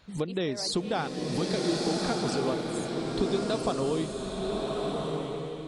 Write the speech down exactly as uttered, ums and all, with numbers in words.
Vấn đề súng đạn với các yếu tố khác của dự luật, Thủ tướng đã phản hồi